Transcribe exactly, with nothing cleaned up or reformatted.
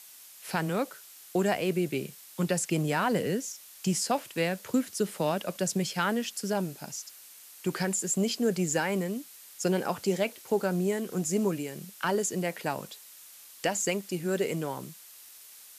Fanuc oder A B B. Und das Geniale ist, die Software prüft sofort, ob das mechanisch zusammenpasst. Du kannst es nicht nur designen, sondern auch direkt programmieren und simulieren, alles in der Cloud. Das senkt die Hürde enorm.